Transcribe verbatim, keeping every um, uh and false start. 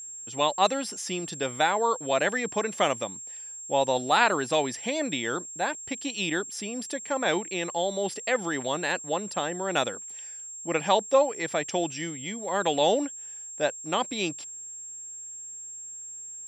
while others seem to devour whatever you put in front of them. While the latter is always handier, that picky eater seems to come out in almost everyone at one time or another. Would it help, though, if I told you you aren't alone? That not being